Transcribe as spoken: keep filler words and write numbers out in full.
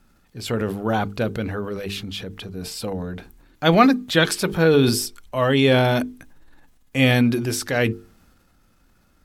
is sort of wrapped up in her relationship to this sword. I want to juxtapose Arya and this guy